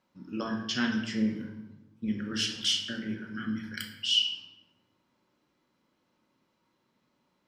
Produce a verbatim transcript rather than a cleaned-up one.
Lon Chaney Junior, Universal's early Grammy winners.